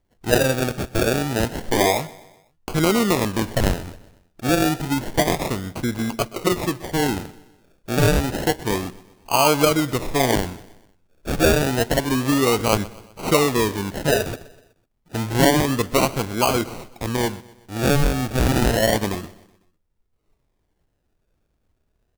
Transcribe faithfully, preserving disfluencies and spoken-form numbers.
Letter next bra can any man be found willing to be fastened to the accursed clothes, wearing suppers already deformed, wearing the tableurs on shoulders and head, and drawing the breath of life amid women's agony.